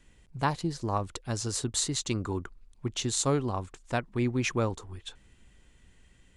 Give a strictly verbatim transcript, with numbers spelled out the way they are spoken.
That is loved as a subsisting good, which is so loved that we wish well to it.